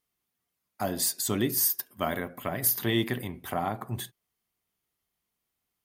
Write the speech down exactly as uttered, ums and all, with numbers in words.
Als Solist war er Preisträger in Prag und